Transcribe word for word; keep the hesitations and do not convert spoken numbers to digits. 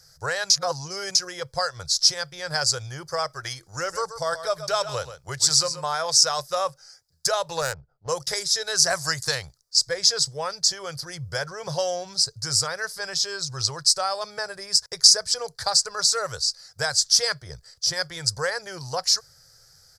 Branchna Luxury Apartments Champion has a new property, River, River Park, Park of, of Dublin, Dublin, which, which is, is a mile south of Dublin. Location is everything. Spacious one, two, and three bedroom homes, designer finishes, resort-style amenities, exceptional customer service. That's Champion. Champion's brand new luxury...